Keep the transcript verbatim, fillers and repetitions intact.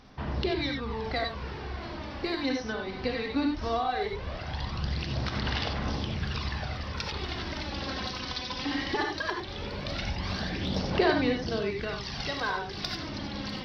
Give me a bubble cap. Give me a Snowy. Give me a good boy. Come here, Snowy, come. Come on.